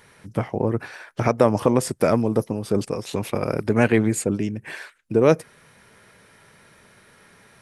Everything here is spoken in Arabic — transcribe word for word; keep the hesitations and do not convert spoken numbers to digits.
ده حوار. لحد ما اخلص التأمل ده كنت وصلت اصلا، فدماغي بيسليني دلوقتي.